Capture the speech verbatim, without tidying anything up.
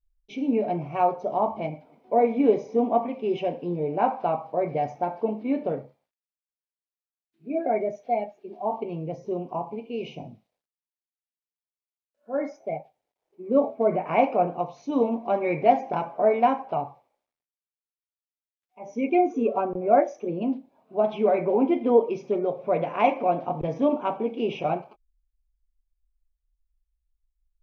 teaching you on how to open or use Zoom application in your laptop or desktop computer. Here are the steps in opening the Zoom application. First step, look for the icon of Zoom on your desktop or laptop. As you can see on your screen, what you are going to do is to look for the icon of the Zoom application